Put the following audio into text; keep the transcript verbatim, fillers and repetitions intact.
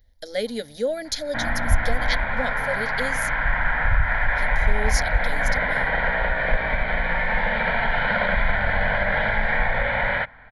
A lady of your intelligence must gather at once that it is... He paused and gazed at me.